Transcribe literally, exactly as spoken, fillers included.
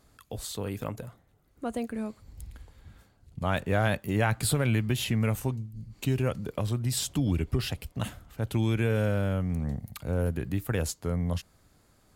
også i fremtiden. Hva tenker du, Håkon? Nei, jeg, jeg er ikke så veldig bekymret for gra- altså de store prosjektene. For jeg tror uh, de fleste norske